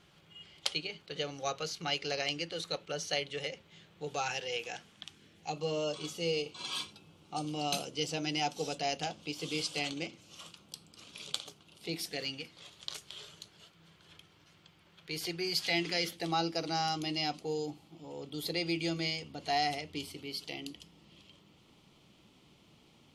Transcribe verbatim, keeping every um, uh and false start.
ठीक है। तो जब हम वापस माइक लगाएंगे तो उसका प्लस साइड जो है वो बाहर रहेगा। अब इसे हम जैसा मैंने आपको बताया था पीसीबी स्टैंड में फिक्स करेंगे। पीसीबी स्टैंड का इस्तेमाल करना मैंने आपको दूसरे वीडियो में बताया है। PCB stand